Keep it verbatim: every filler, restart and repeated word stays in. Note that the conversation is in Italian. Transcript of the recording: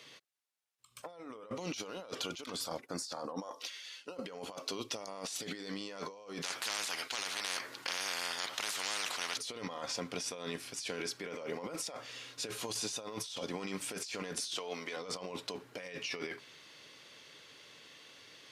Allora, buongiorno, io l'altro giorno stavo pensando, ma noi abbiamo fatto tutta questa epidemia Covid a casa che poi alla fine eh, ha preso male alcune persone, ma è sempre stata un'infezione respiratoria. Ma pensa se fosse stata, non so, tipo un'infezione zombie, una cosa molto peggio di...